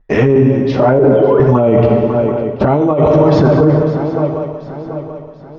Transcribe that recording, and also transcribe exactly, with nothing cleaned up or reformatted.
and try to like, like, try to like force it.